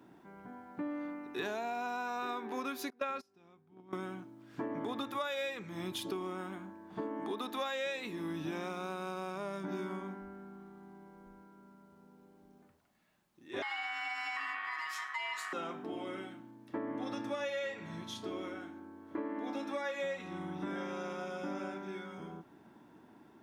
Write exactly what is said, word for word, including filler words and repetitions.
Я буду всегда с тобой, буду твоей мечтой, буду твоею явью. Я с тобой, буду твоей мечтой, буду твоею явью.